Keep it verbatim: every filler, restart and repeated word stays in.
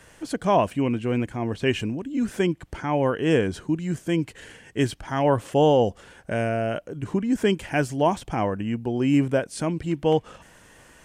Give us a call if you want to join the conversation. What do you think power is? Who do you think is powerful? Uh, who do you think has lost power? Do you believe that some people